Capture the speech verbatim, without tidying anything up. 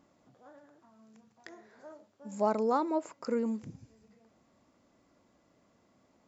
варламов крым